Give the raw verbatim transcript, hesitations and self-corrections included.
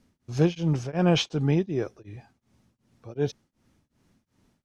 The vision vanished immediately, but it